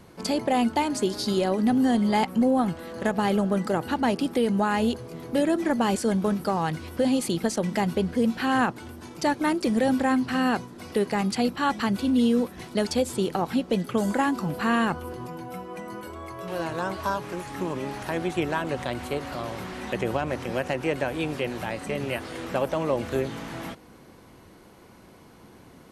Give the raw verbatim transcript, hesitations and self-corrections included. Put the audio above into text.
ใช้แปรงแต้มสีเขียวน้ำเงินและม่วงระบายลงบนกรอบผ้าใบที่เตรียมไว้โดยเริ่มระบายส่วนบนก่อนเพื่อให้สีผสมกันเป็นพื้นภาพจากนั้นจึงเริ่มร่างภาพโดยการใช้ผ้าพันที่นิ้วแล้วเช็ดสีออกให้เป็นโครงร่างของภาพเวลาร่างภาพคือผมใช้วิธีร่างโดยการเช็ดเอาแต่ถือว่าหมายถึงว่าแทนที่เราอิงเด่นหลายเส้นเนี่ยเราก็ต้องลงพื้น